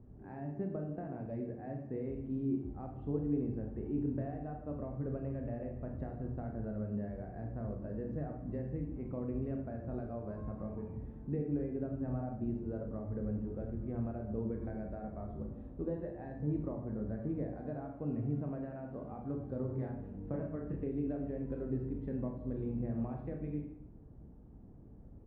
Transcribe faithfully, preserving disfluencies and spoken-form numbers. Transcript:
ऐसे बनता है ना गाइस, ऐसे कि आप सोच भी नहीं सकते। एक बैग आपका प्रॉफिट बनेगा डायरेक्ट पचास से साठ हज़ार बन जाएगा, ऐसा होता है। जैसे आप जैसे अकॉर्डिंगली आप पैसा लगाओ वैसा प्रॉफिट देख लो। एकदम से हमारा बीस हज़ार प्रॉफिट बन चुका क्योंकि हमारा दो बेट लगातार पास हुआ। तो गाइस ऐसे ही प्रॉफिट होता है, ठीक है। अगर आपको नहीं समझ आ रहा तो आप लोग करो क्या, फटाफट से टेलीग्राम ज्वाइन कर लो, डिस्क्रिप्शन बॉक्स में लिंक है। Master application